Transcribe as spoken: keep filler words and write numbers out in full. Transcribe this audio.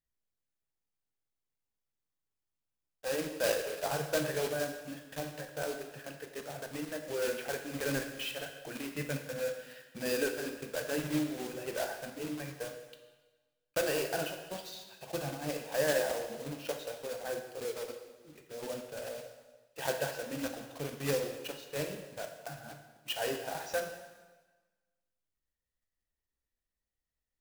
فانت عارف بقى انت جو بقى إن خالتك بقى وبنت خالتك تبقى اعلى منك ومش عارف مين جيرانك في الشارع في كليه ايه، فانت م- لازم تبقى زيه وده هيبقى احسن منك ده. فانا ايه، انا شخص شخص هتاخدها معايا الحياه، او مهم الشخص هياخدها معايا بالطريقه دي اللي هو انت في حد احسن منك ومتقارن بيا وشخص تاني، لا انا مش عايزها احسن.